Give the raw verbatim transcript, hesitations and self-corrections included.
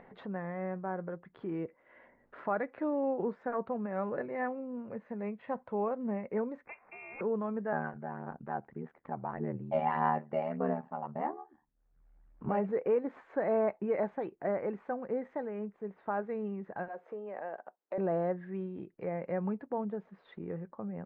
né, Bárbara? Porque fora que o, o Selton Mello, ele é um excelente ator, né? Eu me esqueci o nome da, da, da atriz que trabalha ali. É a Débora Falabella? Mas eles, é, e essa, é, eles são excelentes, eles fazem, assim, é, é leve, é, é muito bom de assistir, eu recomendo.